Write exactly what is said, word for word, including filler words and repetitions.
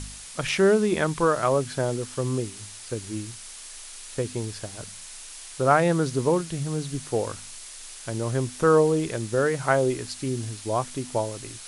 "Assure the Emperor Alexander from me," said he, taking his hat, "that I am as devoted to him as before. I know him thoroughly, and very highly esteem his lofty qualities.